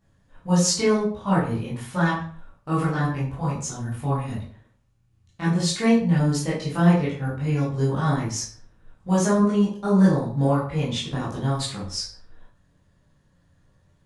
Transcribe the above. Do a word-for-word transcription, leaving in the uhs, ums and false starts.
was still parted in flat, overlapping points on her forehead, and the straight nose that divided her pale blue eyes was only a little more pinched about the nostrils.